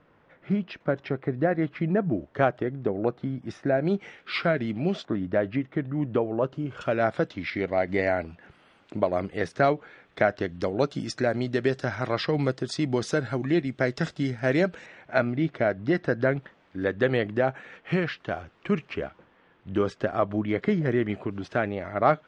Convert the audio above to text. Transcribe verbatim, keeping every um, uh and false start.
هیچ پەرچەکردارێکی نەبوو کاتێک دەوڵەتی ئیسلامی شاری مووسڵی داگیر کرد و دەوڵەتی خەلافەتیشی ڕاگەیان. بەڵام ئێستا و کاتێک دەوڵەتی ئیسلامی دەبێتە هەڕەشە و مەترسی بۆ سەر هەولێری پایتەختی هەرێم، ئەمریکا دێتە دەنگ لە دەمێکدا هێشتا تورکیا دۆستە ئابووریەکەی هەرێمی کوردستانی عێراق